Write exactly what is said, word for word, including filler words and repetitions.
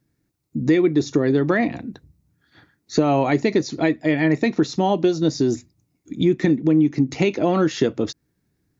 they would destroy their brand. So I think it's, I, and I think for small businesses, you can, when you can take ownership of